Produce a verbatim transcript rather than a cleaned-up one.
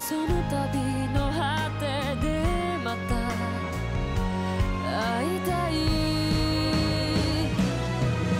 その旅の果てでまた会いたい